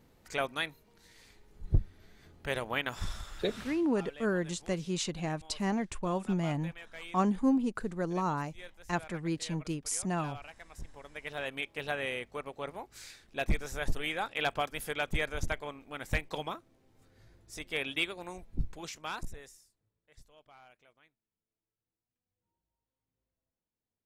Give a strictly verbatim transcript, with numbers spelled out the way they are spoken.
Cloud nine. Pero bueno. Greenwood urged that he should have ten or twelve men on whom he could rely after reaching deep snow. Que es la de que es la de cuerpo a cuerpo. La Tierra está destruida. En la parte inferior la Tierra está con bueno está en coma. Así que el digo con un push más es es todo para Cloud nine.